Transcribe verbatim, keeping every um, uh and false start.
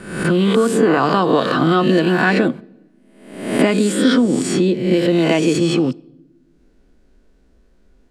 您多次聊到过糖尿病的并发症，在第四十五期内分泌代谢信息五